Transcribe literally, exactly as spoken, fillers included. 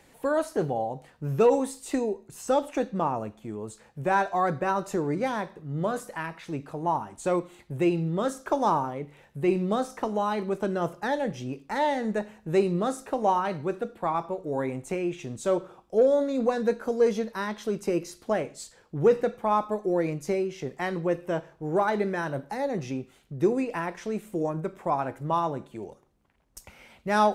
First of all, those two substrate molecules that are about to react must actually collide. So they must collide, they must collide with enough energy, and they must collide with the proper orientation. So only when the collision actually takes place with the proper orientation and with the right amount of energy do we actually form the product molecule. Now,